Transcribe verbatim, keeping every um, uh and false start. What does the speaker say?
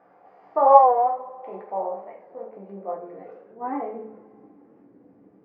so okay for like so busybody like why